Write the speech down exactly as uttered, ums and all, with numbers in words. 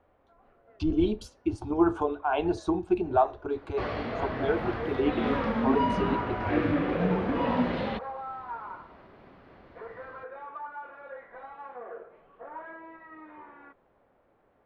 Die Liebst ist nur von einer sumpfigen Landbrücke im vom nördlich gelegenen Holmsee getrennt.